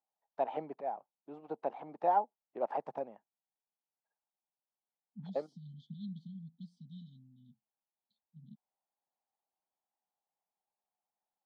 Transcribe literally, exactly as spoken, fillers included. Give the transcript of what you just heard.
التلحيم بتاعه يظبط التلحيم بتاعه يبقى في حته ثانيه. بص انا مش معاك بصراحه في القصه دي، لان